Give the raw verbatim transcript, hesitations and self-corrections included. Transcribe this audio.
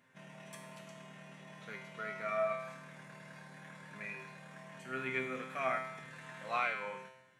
Take the brake off. I mean, it's a really good little car, reliable.